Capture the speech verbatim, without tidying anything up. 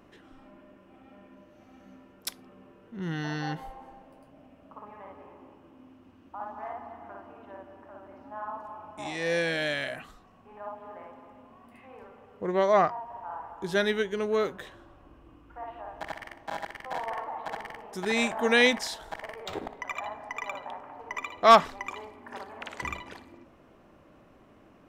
Hmm. Yeah. What about that? Is any of it going to work? Do they eat grenades? Ah!